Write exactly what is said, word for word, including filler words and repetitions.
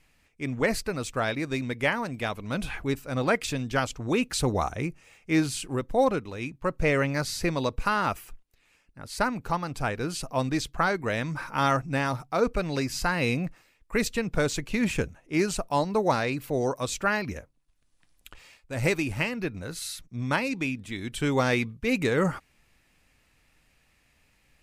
In Western Australia, the McGowan government, with an election just weeks away, is reportedly preparing a similar path. Now, some commentators on this program are now openly saying Christian persecution is on the way for Australia. The heavy-handedness may be due to a bigger